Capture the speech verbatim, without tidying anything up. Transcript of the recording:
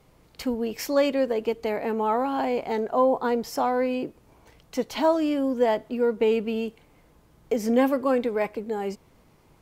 Two weeks later, they get their M R I, and oh, I'm sorry to tell you that your baby is never going to recognize